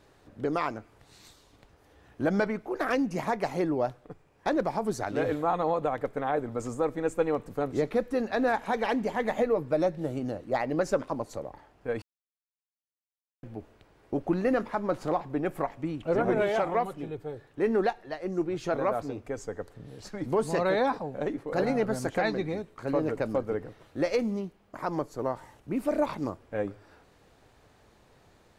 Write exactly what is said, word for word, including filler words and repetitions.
بمعنى لما بيكون عندي حاجه حلوه انا بحافظ عليها. لا المعنى واضح يا كابتن عادل، بس الظاهر في ناس ثانيه ما بتفهمش. يا كابتن انا حاجه عندي حاجه حلوه في بلدنا هنا، يعني مثلا محمد صلاح وكلنا محمد صلاح بنفرح بيه، بيشرفني لانه لا لانه بيشرفني. كاس يا كابتن بص ريحه. ايوه خليني بس اكمل خليني اكمل اتفضل يا كابتن. لاني محمد صلاح بيفرحنا. ايوه